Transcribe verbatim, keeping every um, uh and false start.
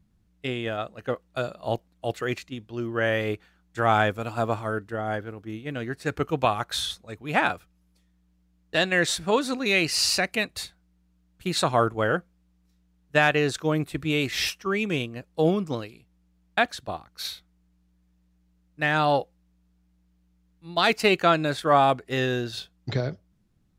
a uh, like a, a ul- Ultra H D Blu-ray drive. It'll have a hard drive. It'll be, you know, your typical box like we have. Then there's supposedly a second piece of hardware that is going to be a streaming only Xbox. Now, my take on this, Rob, is okay.